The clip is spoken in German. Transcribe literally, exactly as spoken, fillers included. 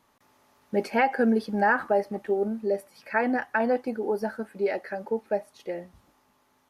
Mit herkömmlichen Nachweismethoden lässt sich keine eindeutige Ursache für die Erkrankung feststellen.